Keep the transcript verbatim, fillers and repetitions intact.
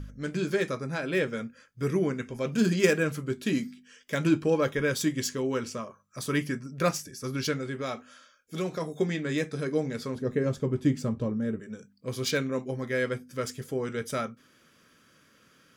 Men du vet att den här eleven, beroende på vad du ger den för betyg, kan du påverka deras psykiska ohälsa. Alltså riktigt drastiskt. Alltså du känner typ där. För de kanske kommer in med jättehög ångest. Så de ska, okej okay, jag ska ha betygssamtal med Edvin nu. Och så känner de, oh my god, jag vet inte vad jag ska få. Du vet så här.